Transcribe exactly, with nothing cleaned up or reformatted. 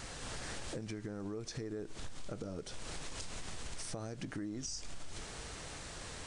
and you're going to rotate it about five degrees